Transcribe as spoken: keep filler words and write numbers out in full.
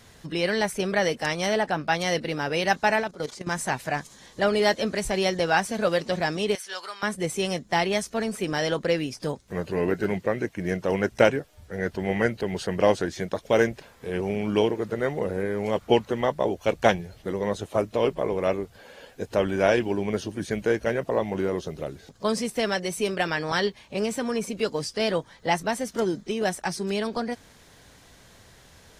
Cumplieron la siembra de caña de la campaña de primavera para la próxima zafra. La unidad empresarial de base Roberto Ramírez logró más de cien hectáreas por encima de lo previsto. Nuestro bebé tiene un plan de quinientas una hectáreas. En estos momentos hemos sembrado seiscientas cuarenta. Es un logro que tenemos, es un aporte más para buscar caña, que es lo que nos hace falta hoy para lograr estabilidad y volúmenes suficientes de caña para la molida de los centrales. Con sistemas de siembra manual, en ese municipio costero, las bases productivas asumieron con